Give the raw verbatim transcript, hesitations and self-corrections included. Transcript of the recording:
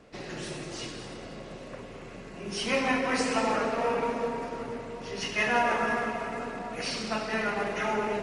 Insieme a questi lavoratori si schieravano e si battevano giorni